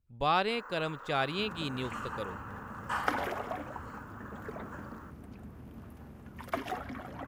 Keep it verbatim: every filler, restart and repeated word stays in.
बाह्‌रें कर्मचारियें गी नयुक्त करो